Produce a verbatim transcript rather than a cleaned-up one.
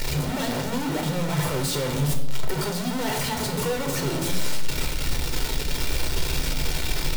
Because you work categorically